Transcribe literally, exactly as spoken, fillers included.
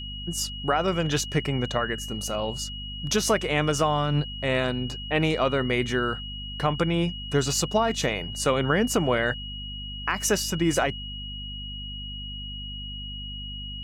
rather than just picking the targets themselves. Just like Amazon and any other major company, there's a supply chain. So in ransomware, access to these I